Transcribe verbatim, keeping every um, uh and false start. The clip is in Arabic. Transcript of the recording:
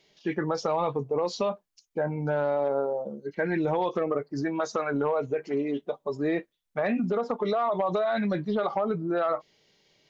افتكر مثلا وانا في الدراسه، كان آه، كان اللي هو كانوا مركزين مثلا اللي هو تذاكر ايه، تحفظ ايه، مع ان الدراسه كلها على بعضها يعني ما تجيش على حوالي